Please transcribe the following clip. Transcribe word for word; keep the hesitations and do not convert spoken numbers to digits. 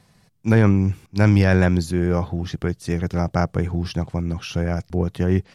Nagyon nem jellemző a húsipari cégre, talán a Pápai Húsnak vannak saját boltjai.